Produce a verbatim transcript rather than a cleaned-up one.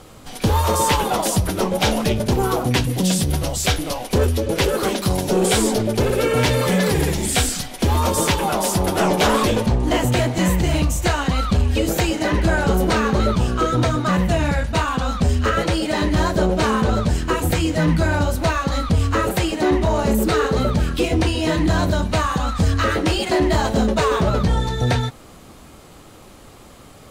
I'm sipping on, sipping on morning. What you sipping on, sipping on? Great coolers, great coolers. I'm sipping on, sipping on morning. Let's get this thing started. You see them girls wildin'. I'm on my third bottle. I need another bottle. I see them girls wildin'. I see them boys smiling. Give me another bottle. I need another bottle.